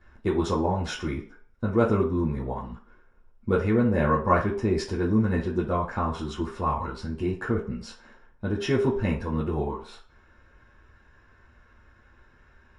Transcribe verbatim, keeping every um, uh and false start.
It was a long street, and rather a gloomy one, but here and there a brighter taste had illuminated the dark houses with flowers and gay curtains, and a cheerful paint on the doors.